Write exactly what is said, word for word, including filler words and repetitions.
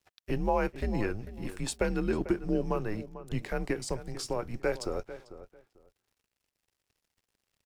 In my opinion, if you spend a little bit more money, you can get something slightly better.